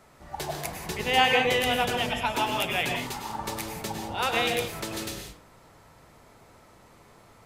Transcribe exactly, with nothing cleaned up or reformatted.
Pinayagan din naman ako niya kasama ako mag-ride. Okay.